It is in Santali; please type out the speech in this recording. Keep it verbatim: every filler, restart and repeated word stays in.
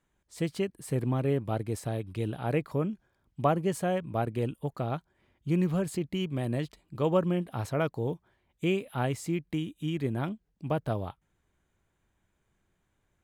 ᱥᱮᱪᱮᱫ ᱥᱮᱨᱢᱟᱨᱮ ᱵᱟᱨᱜᱮᱥᱟᱭ ᱜᱮᱞ ᱟᱨᱮ ᱠᱷᱚᱱ ᱵᱟᱨᱜᱮᱥᱟᱭ ᱵᱟᱨᱜᱮᱞ ᱚᱠᱟ ᱤᱭᱩᱱᱤᱣᱮᱨᱥᱤᱴᱤ ᱢᱮᱱᱮᱡᱰᱼᱜᱚᱣᱚᱨᱢᱮᱱᱴ ᱟᱥᱲᱟᱠᱚ ᱮ ᱟᱭ ᱥᱤ ᱴᱤ ᱤ ᱨᱮᱱᱟᱜ ᱵᱟᱛᱟᱣᱟᱜ ?